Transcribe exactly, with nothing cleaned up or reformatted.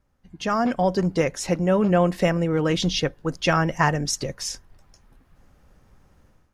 John Alden Dix had no known family relationship with John Adams Dix.